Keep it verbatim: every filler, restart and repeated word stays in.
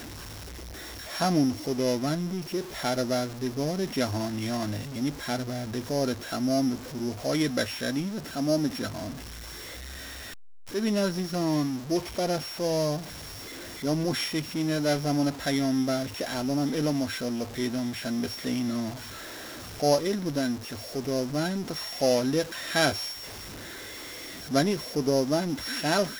همون خداوندی که پروردگار جهانیانه، یعنی پروردگار تمام گروه‌های بشری و تمام جهانه. ببین عزیزان، بت پرستا یا مشرکین در زمان پیامبر که الان هم الا ماشاءالله پیدا میشن مثل اینا، قائل بودن که خداوند خالق هست، ولی خداوند خلق